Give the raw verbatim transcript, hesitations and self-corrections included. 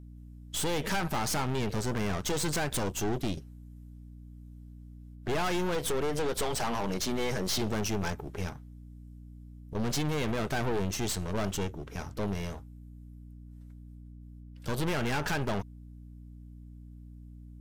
所以看法上面，投资朋友就是在走筑底。不要因为昨天这个中长红，你今天很兴奋去买股票。我们今天也没有带会员去什么乱追股票，都没有。投资朋友，你要看懂